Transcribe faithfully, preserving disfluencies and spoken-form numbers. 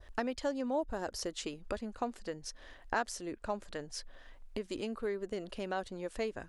"I may tell you more, perhaps," said she, "but in confidence, absolute confidence, if the inquiry within came out in your favour.